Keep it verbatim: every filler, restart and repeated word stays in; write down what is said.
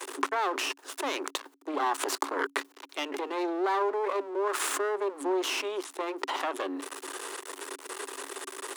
Crouch thanked the office clerk, and in a louder and more fervent voice she thanked heaven.